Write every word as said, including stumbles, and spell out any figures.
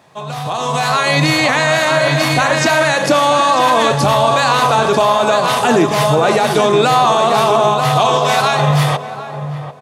فوق عینیه پرچم تو تا به ابد بالا علی و ید الله.